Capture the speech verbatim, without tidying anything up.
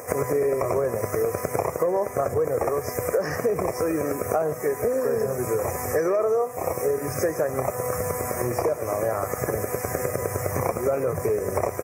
Porque más bueno que vos. ¿Cómo? Más bueno que vos. Soy un ángel. Eduardo, eh, dieciséis años. Mi infierno, vea. Igual los que...